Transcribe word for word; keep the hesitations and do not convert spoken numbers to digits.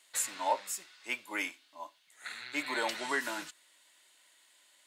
Sinopse, Rei Gray. Ó. Rei Gray é um governante